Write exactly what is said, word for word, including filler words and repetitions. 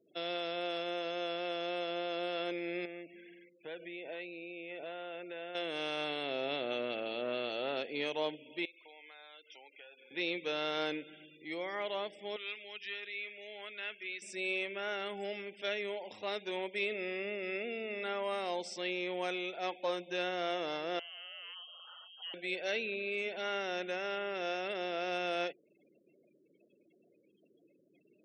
فبأي آلاء ربكما تكذبان يعرف المجرمون بسيماهم فيؤخذ بالنواصي والأقدام فبأي آلاء